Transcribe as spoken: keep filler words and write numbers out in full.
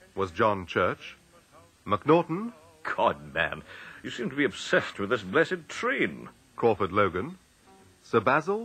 was John Church. Macnaghten. God, man, you seem to be obsessed with this blessed train. Crawford Logan. Sir Basil